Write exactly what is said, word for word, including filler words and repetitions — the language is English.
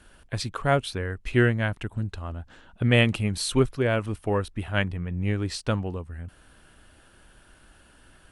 As he crouched there, peering after Quintana, a man came swiftly out of the forest behind him and nearly stumbled over him.